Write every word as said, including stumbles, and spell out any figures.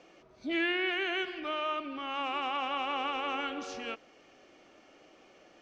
In the mansion